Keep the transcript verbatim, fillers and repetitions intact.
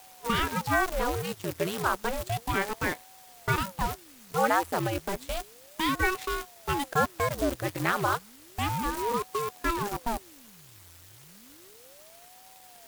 March નવની ચૂંટણીમાં પણ જીત્યા હતા, પરંતુ થોડા સમય પછી હેલિકોપ્ટર દુર્ઘટનામાં